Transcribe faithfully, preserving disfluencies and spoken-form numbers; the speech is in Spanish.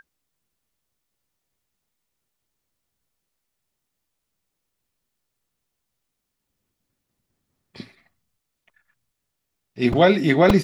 Igual, igual y